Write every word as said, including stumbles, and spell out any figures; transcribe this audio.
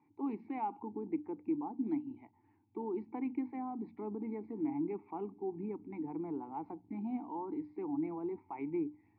तो इससे आपको कोई दिक्कत की बात नहीं है। तो इस तरीके से आप स्ट्रॉबेरी जैसे महंगे फल को भी अपने घर में लगा सकते हैं और इससे होने वाले फ़ायदे